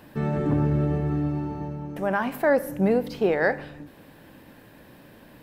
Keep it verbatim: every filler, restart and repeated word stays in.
When I first moved here,